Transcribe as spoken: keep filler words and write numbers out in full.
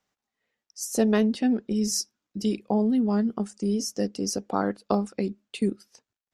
Cementium is the only one of these that is a part of a tooth.